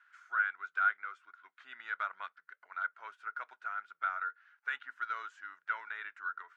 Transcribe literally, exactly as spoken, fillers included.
friend was diagnosed with leukemia about a month ago, and I posted a couple times about her. Thank you for those who've donated to her GoFundMe.